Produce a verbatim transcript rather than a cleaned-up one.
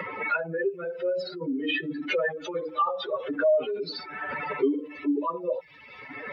I made my personal mission to try and point out to Afrikaners who, who on the